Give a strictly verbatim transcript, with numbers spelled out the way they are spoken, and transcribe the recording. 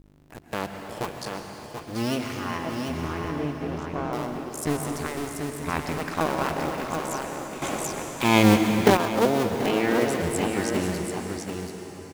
At that point, we had finally baseball since the time since practically Colorado existed. And the old Bears and Zebras games